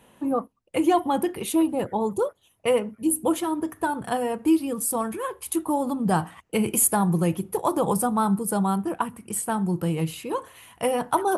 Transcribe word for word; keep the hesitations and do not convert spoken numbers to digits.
Yok, e, yapmadık. Şöyle oldu. E, biz boşandıktan e, bir yıl sonra küçük oğlum da e, İstanbul'a gitti. O da o zaman bu zamandır artık İstanbul'da yaşıyor. E, ama